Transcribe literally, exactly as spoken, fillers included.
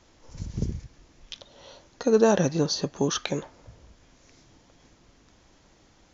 когда родился пушкин